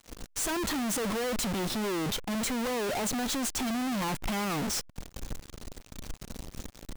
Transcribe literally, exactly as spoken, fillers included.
Sometimes they grow to be huge and to weigh as much as ten and a half pounds.